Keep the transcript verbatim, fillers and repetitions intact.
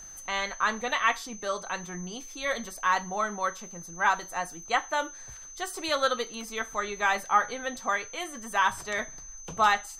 And I'm going to actually build underneath here and just add more and more chickens and rabbits as we get them, just to be a little bit easier for you guys. Our inventory is a disaster, but